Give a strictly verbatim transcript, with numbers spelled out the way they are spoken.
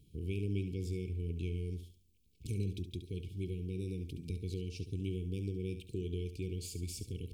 véleményvezér, hogy nem tudtuk, hogy mi van benne, nem tudták az olvasók, hogy mi van benne, mert egy kódolt ilyen össze-vissza karakter